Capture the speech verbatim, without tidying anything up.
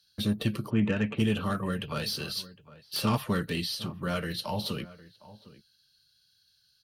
are typically dedicated hardware devices. Software-based routers also exist.